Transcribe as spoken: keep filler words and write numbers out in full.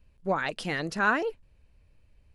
Why can't I?